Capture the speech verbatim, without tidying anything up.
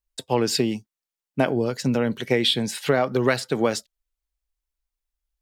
policy networks and their implications throughout the rest of West